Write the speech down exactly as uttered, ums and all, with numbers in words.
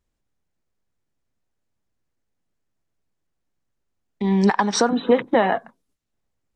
مم، لا انا في شرم الشيخ.